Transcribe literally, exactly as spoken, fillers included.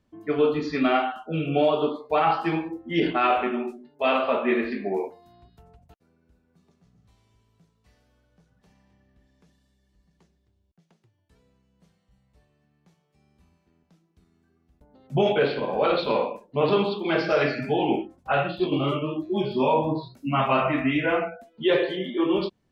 Eu vou te ensinar um modo fácil e rápido para fazer esse bolo. Bom pessoal, olha só, nós vamos começar esse bolo adicionando os ovos na batedeira, e aqui eu não estou